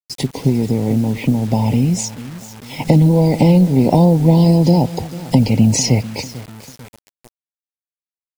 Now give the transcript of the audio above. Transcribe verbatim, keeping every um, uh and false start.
to clear their emotional bodies, and who are angry, all riled up and getting sick.